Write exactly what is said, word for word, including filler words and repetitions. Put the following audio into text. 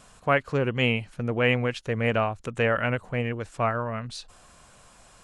quite clear to me from the way in which they made off that they are unacquainted with firearms.